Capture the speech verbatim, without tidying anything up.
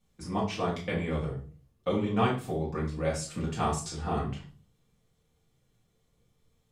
is much like any other. Only nightfall brings rest from the tasks at hand.